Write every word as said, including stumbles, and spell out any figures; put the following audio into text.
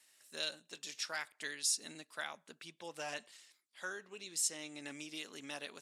the the detractors in the crowd, the people that heard what he was saying and immediately met it with